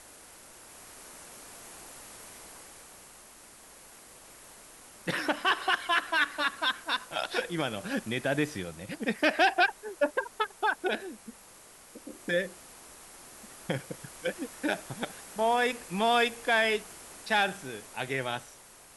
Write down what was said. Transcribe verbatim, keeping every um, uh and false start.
今のネタですよね。でもういもう一回チャンスあげます。